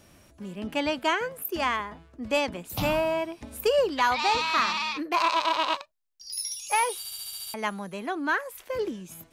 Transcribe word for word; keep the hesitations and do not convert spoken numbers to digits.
¡Miren qué elegancia! Debe ser... ¡Sí, la oveja! ¡Bé! Es la modelo más feliz.